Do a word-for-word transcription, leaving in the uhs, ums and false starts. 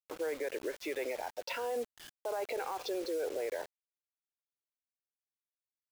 very good at refuting it at the time, but I can often do it later.